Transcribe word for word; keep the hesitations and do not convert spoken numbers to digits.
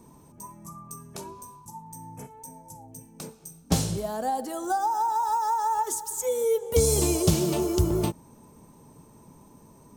Я родилась в Сибири.